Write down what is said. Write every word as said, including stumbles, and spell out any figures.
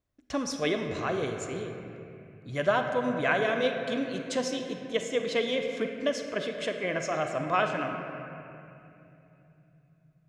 त्वं स्वयं भाययसि। यदा त्वं व्यायामे किम् इच्छसि इत्यस्य विषये फ़िट्नेस् प्रशिक्षकेण सह सम्भाषणं